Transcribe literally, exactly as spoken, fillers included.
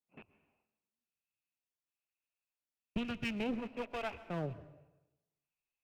Tudo tem mesmo no seu coração.